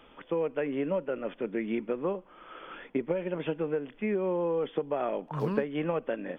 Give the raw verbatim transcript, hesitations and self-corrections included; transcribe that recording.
Αυτό όταν γινόταν αυτό το γήπεδο, υπέγραψα το δελτίο στον ΠΑΟΚ, mm-hmm. όταν γινότανε.